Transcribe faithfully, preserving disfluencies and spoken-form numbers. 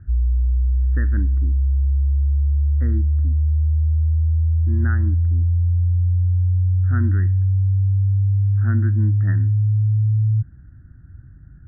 seventy, eighty, ninety, hundred, hundred and ten.